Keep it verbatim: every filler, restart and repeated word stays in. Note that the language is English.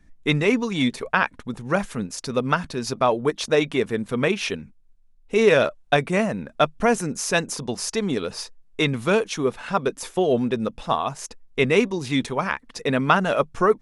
enable you to act with reference to the matters about which they give information. Here, again, a present sensible stimulus, in virtue of habits formed in the past, enables you to act in a manner appropriate